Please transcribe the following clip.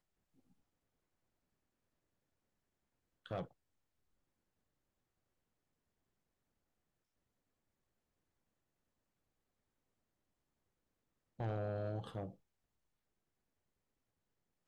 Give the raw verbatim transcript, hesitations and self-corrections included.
ครับอ๋อครับ